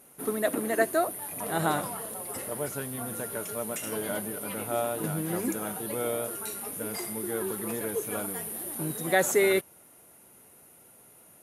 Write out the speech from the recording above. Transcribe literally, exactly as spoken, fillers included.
Peminat-peminat Datuk? Aha. Apa saya ingin mengucapkan selamat Hari Ailadha yang akan berjalan tiba dan semoga bergembira selalu. Terima kasih.